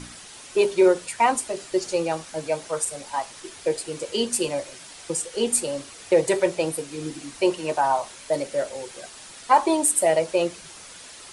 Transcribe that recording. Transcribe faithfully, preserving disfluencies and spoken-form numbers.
if you're transitioning young, a young person at thirteen to eighteen or close to eighteen, there are different things that you need to be thinking about than if they're older. That being said, I think